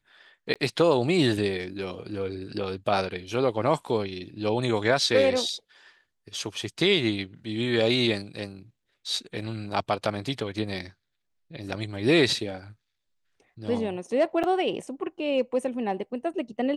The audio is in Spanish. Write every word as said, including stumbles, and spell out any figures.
E- Es todo humilde lo, lo- lo del padre. Yo lo conozco y lo único que hace Pero, es subsistir y, y vive ahí en, en, s- en un apartamentito que tiene en la misma iglesia. pues yo no No. estoy de acuerdo de eso porque pues al final de cuentas le quitan el